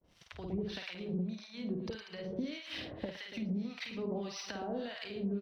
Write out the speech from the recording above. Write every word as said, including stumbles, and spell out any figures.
produire chaque année des milliers de tonnes d'acier. Cette usine Krivogorostal est le